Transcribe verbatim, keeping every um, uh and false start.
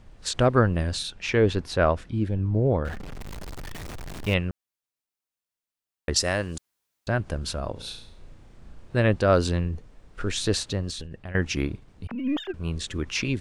Stubbornness shows itself even more in and present themselves than it does in persistence and energy it means to achieve.